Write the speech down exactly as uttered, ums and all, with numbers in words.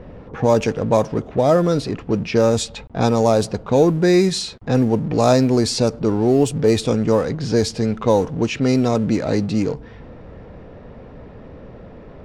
project about requirements, it would just analyze the code base and would blindly set the rules based on your existing code, which may not be ideal.